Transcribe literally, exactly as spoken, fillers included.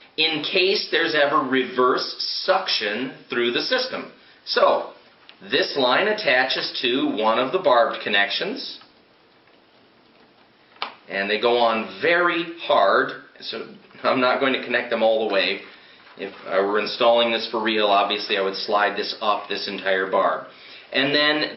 in case there's ever reverse suction through the system. So, this line attaches to one of the barbed connections, and they go on very hard, so I'm not going to connect them all the way. If I were installing this for real, obviously I would slide this up this entire barb. And then